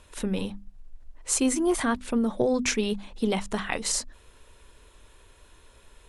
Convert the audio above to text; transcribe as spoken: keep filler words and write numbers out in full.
for me. Seizing his hat from the hall tree, he left the house.